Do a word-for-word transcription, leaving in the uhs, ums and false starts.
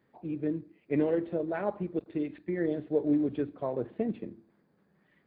even in order to allow people to experience what we would just call ascension.